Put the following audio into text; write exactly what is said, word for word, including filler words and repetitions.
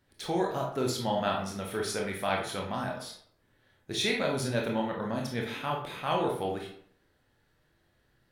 tore up those small mountains in the first seventy-five or so miles. The shape I was in at the moment reminds me of how powerful the,